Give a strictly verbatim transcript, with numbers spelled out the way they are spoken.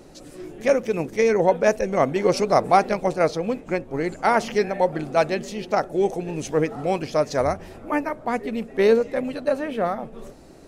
Quero que não queira, o Roberto é meu amigo, eu sou da Barra, tenho uma consideração muito grande por ele. Acho que ele, na mobilidade ele se destacou como um dos prefeitos bons do estado do Ceará, mas na parte de limpeza tem muito a desejar.